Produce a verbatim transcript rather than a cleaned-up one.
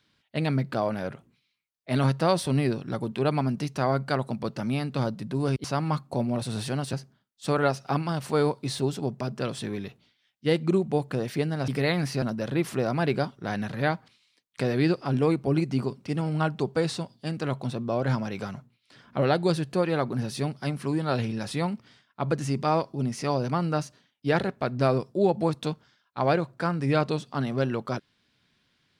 en el mercado negro. En los Estados Unidos, la cultura armamentista abarca los comportamientos, actitudes y armas como las asociaciones sobre las armas de fuego y su uso por parte de los civiles. Y hay grupos que defienden las creencias de Rifle de América, la N R A, que debido al lobby político tienen un alto peso entre los conservadores americanos. A lo largo de su historia, la organización ha influido en la legislación, ha participado o iniciado demandas y ha respaldado u opuesto a varios candidatos a nivel local.